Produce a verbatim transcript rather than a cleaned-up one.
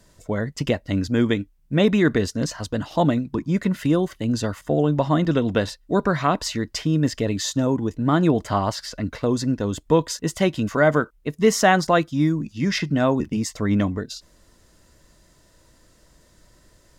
software to get things moving. Maybe your business has been humming, but you can feel things are falling behind a little bit. Or perhaps your team is getting snowed with manual tasks and closing those books is taking forever. If this sounds like you, you should know these three numbers.